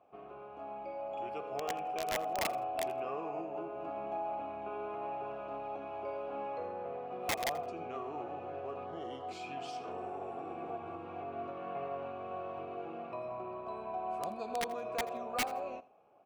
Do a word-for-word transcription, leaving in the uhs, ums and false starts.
to the point that I want to know. I want to know what makes you so. From the moment that you rise